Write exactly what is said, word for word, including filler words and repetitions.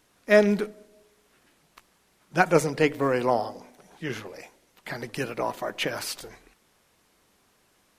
And that doesn't take very long, usually. Kind of get it off our chest.